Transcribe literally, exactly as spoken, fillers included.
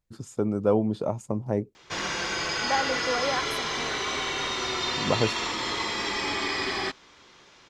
في السن ده ومش احسن حاجة. لا، الانطوائية احسن حاجة. بحس